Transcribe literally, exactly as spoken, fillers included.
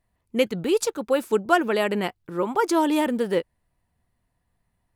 நேத்து பீச்சுக்கு போய் ஃபுட்பால் விளையாடினேன். ரொம்ப ஜாலியா இருந்தது.